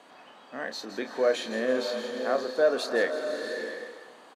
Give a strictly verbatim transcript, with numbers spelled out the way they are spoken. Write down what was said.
All right, so the big question is, how's the feather stick?